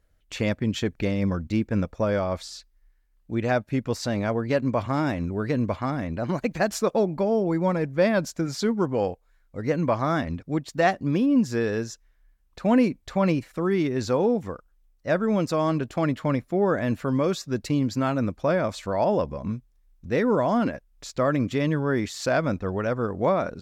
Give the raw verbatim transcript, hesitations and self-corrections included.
championship game or deep in the playoffs, we'd have people saying, oh, we're getting behind. We're getting behind. I'm like, that's the whole goal. We want to advance to the Super Bowl. We're getting behind. Which that means is twenty twenty-three is over. Everyone's on to twenty twenty-four. And for most of the teams not in the playoffs, for all of them, they were on it starting January seventh or whatever it was.